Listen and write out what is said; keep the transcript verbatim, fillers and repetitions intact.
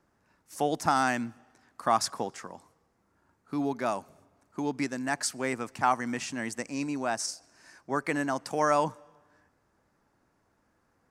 full-time, cross-cultural. Who will go? Who will be the next wave of Calvary missionaries? The Amy West, working in El Toro,